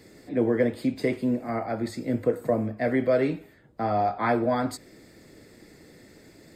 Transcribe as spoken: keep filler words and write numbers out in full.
You know, we're going to keep taking, uh, obviously, input from everybody. Uh, I want